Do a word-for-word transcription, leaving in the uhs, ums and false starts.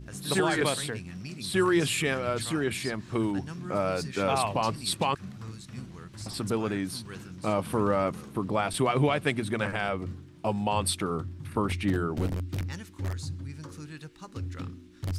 serious, serious, sham, uh, serious shampoo uh, uh, spon spon possibilities uh, for uh, for Glass, who I, who I think is going to have a monster first year with. And of course, we've included a public drum.